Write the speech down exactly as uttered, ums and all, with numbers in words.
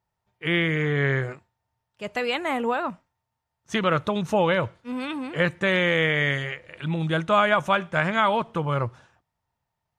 Eh, que este viernes es el juego. Sí, pero esto es un fogueo. Uh-huh, uh-huh. Este, el mundial todavía falta, es en agosto, pero